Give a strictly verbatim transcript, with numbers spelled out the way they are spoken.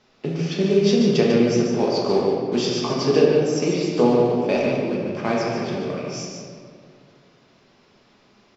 Inflation generally supports gold, which is considered a safe store of value when price potential rise.